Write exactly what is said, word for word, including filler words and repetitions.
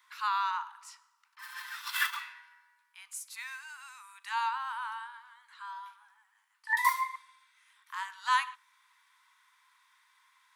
hot. It's too darn hot. I'd like